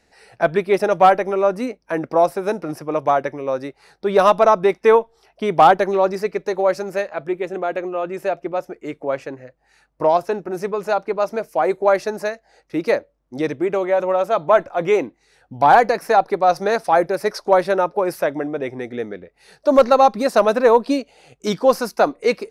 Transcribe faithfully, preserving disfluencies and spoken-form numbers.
Application of biotechnology and process and principle of biotechnology. तो यहां पर आप देखते हो कि बायोटेक्नोलॉजी से कितने क्वेश्चंस हैं, एप्लीकेशन बायोटेक्नोलॉजी से आपके पास में एक क्वेश्चन है, प्रोसेस एंड प्रिंसिपल से आपके पास में फाइव क्वेश्चंस हैं, ठीक है, ये रिपीट हो गया थोड़ा सा, बट अगेन बायोटेक से आपके पास में फाइव टू सिक्स क्वेश्चन आपको इस सेगमेंट में देखने के लिए मिले। तो मतलब आप ये समझ रहे हो कि इकोसिस्टम, एक